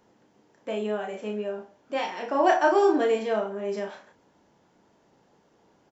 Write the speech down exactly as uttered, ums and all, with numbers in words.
that year ah that same year then I got I go Malaysia Malaysia